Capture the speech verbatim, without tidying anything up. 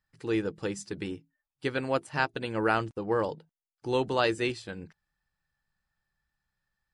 exactly the place to be, given what's happening around the world. Globalization,